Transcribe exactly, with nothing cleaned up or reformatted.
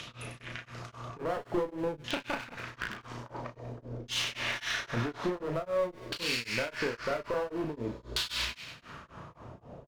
Welcome. Just clean it out, clean. That's it. That's all we need.